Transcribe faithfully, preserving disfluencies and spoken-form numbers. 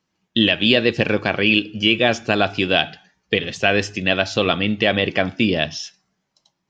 La vía de ferrocarril llega hasta la ciudad, pero está destinada solamente a mercancías.